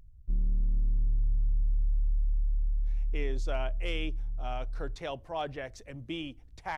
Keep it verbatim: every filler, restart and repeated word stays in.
is uh, A, uh, curtail projects, and B, tax